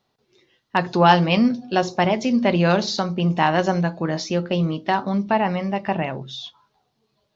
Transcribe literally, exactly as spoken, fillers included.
Actualment, les parets interiors són pintades amb decoració que imita un parament de carreus.